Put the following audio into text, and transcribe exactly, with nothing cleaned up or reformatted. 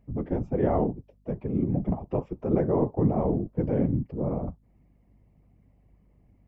فاكهة سريعة وبتتاكل، ممكن احطها في التلاجة واكلها وكده يعني، بتبقى